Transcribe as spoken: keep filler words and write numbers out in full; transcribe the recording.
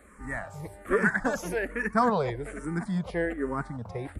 Yes. Totally. This is in the future. You're watching a tape.